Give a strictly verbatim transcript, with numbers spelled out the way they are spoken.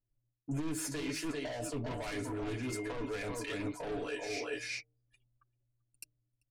The station also provides religious programs in Polish.